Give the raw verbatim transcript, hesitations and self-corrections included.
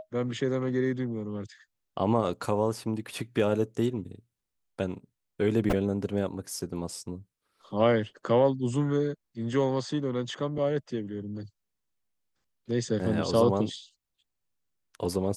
Ben bir şey deme gereği duymuyorum artık. Ama kaval şimdi küçük bir alet değil mi? Ben öyle bir yönlendirme yapmak istedim aslında. Hayır. Kaval uzun ve ince olmasıyla öne çıkan bir alet diye biliyorum ben. Neyse Ee, efendim, o sağlık zaman olsun. o zaman